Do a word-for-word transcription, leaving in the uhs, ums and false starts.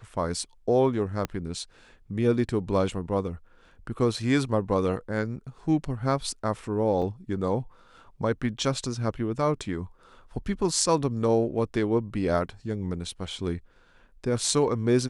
sacrifice all your happiness merely to oblige my brother, because he is my brother, and who perhaps, after all, you know, might be just as happy without you. For people seldom know what they will be at, young men especially. They are so amazingly